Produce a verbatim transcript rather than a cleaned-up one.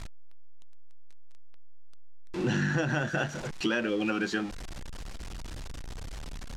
Claro, una presión.